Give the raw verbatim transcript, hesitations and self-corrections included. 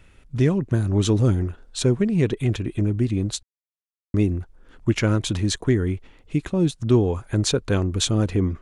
The old man was alone, so when he had entered in obedience in, which answered his query, he closed the door and sat down beside him.